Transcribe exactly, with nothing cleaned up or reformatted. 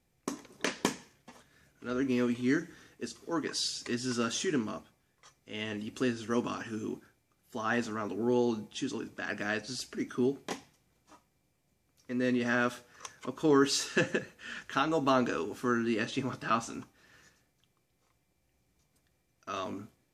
Another game over here is Orgus. This is a shoot 'em up, and you play this robot who flies around the world, shoots all these bad guys. This is pretty cool. And then you have, of course, Congo Bongo for the S G one thousand. Um,